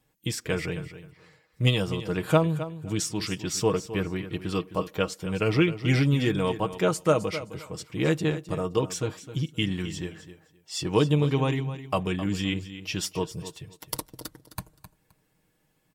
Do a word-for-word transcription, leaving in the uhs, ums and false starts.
искажений. Меня зовут Алихан, вы слушаете сорок первый эпизод подкаста «Миражи», еженедельного подкаста об ошибках восприятия, парадоксах и иллюзиях. Сегодня мы говорим об иллюзии частотности.